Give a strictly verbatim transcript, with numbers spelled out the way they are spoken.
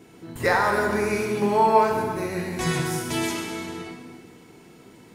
Gotta be more than this.